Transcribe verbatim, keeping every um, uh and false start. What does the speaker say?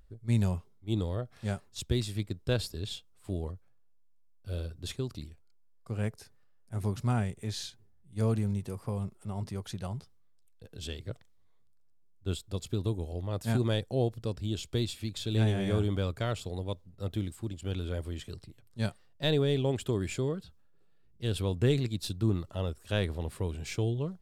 minor, minor ja. specifieke test is voor uh, de schildklier. Correct. En volgens mij is jodium niet ook gewoon een antioxidant? Uh, zeker. Dus dat speelt ook een rol. Maar het ja. viel mij op dat hier specifiek selenium ja, ja, ja. en jodium bij elkaar stonden. Wat natuurlijk voedingsmiddelen zijn voor je schildklier. Ja. Anyway, long story short. Er is wel degelijk iets te doen aan het krijgen van een frozen shoulder.